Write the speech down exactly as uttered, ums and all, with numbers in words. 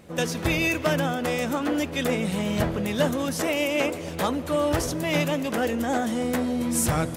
तस्वीर बनाने हम निकले हैं अपने लहू से, हमको उसमें रंग भरना है। साथ